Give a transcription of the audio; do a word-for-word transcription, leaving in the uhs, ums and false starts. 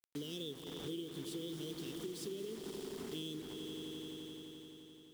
a lot of radio control helicopters together, and